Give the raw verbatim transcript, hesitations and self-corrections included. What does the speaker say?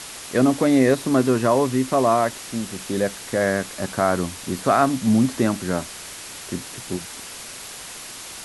Eu não conheço, mas eu já ouvi falar que sim, que aquilo é, que é, é caro. Isso há muito tempo já. Que, tipo,